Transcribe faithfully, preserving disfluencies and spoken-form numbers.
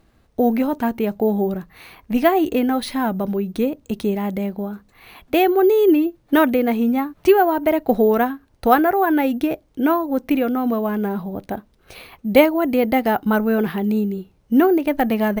Ũngĩhota atĩa kũhũra? Thigari ĩna ũcamba mũingĩ ĩkĩra ndegwa, ndĩ mũnini no ndĩna hinya, tiwe wa mbere kũhũra, twanarũa aingĩ no gũtirĩ ona ũmwe wanahota. Ndegwa ndĩendaga marũe ona hanini, no nĩgetha ndĩgathe